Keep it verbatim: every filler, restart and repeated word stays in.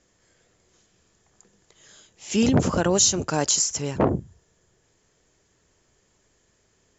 фильм в хорошем качестве